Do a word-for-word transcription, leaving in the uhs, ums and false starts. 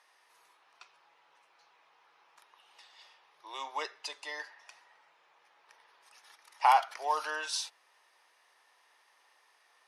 Lou Whitaker, Pat Borders,